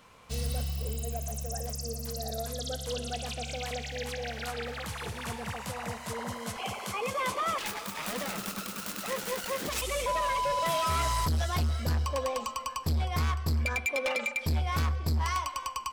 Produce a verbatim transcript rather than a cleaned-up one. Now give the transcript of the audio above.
बाप को भेज, बाप को भेज।